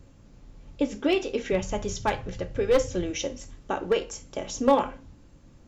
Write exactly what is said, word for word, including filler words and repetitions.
It's great if you're satisfied with the previous solutions, but wait, there's more!